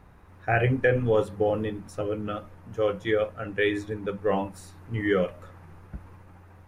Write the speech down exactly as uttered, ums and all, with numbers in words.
Harrington was born in Savannah, Georgia and raised in the Bronx, New York.